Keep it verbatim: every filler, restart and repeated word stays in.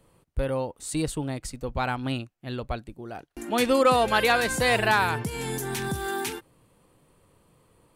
pero sí es un éxito para mí en lo particular. Muy duro, María Becerra.